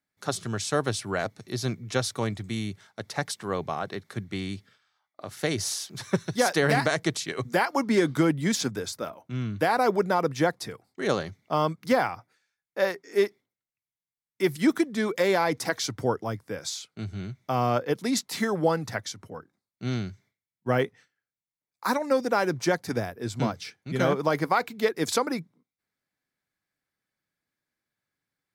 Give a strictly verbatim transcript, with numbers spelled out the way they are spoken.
customer service rep isn't just going to be a text robot. It could be a face yeah, staring that, back at you. That would be a good use of this, though. Mm. That I would not object to. Really? Um, yeah. Uh, it, if you could do A I tech support like this, mm-hmm. uh, at least tier one tech support, mm. right? I don't know that I'd object to that as much. Mm. Okay. You know, like if I could get, if somebody